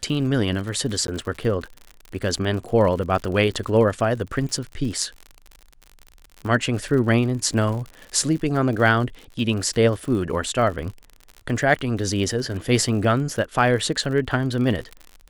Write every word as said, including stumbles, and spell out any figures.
fifteen million of her citizens were killed because men quarreled about the way to glorify the Prince of Peace. Marching through rain and snow, sleeping on the ground, eating stale food or starving, contracting diseases and facing guns that fire six hundred times a minute,